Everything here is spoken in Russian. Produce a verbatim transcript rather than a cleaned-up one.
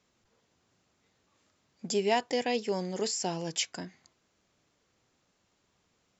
девятый район русалочка